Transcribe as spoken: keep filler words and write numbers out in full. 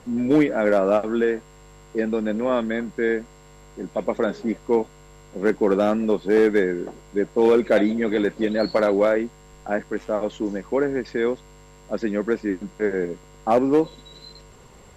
muy agradable, en donde nuevamente el Papa Francisco, recordándose de, de todo el cariño que le tiene al Paraguay, ha expresado sus mejores deseos al señor presidente Abdo